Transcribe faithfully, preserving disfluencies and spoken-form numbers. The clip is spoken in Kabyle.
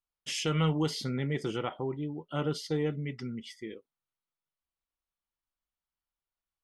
Ccama n wass-nni mi tejreḥ ul-iw ar ass-aya almi i d-mmektiɣ.